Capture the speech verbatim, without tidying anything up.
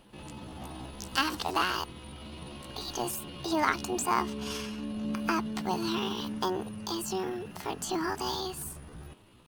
after that, he just, he locked himself up with her in his room for two whole days.